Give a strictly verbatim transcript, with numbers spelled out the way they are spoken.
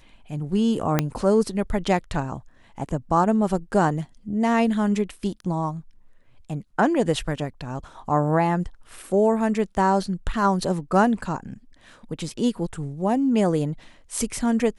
and we are enclosed in a projectile at the bottom of a gun nine hundred feet long. And under this projectile are rammed four hundred thousand pounds of gun cotton, which is equal to one million six hundred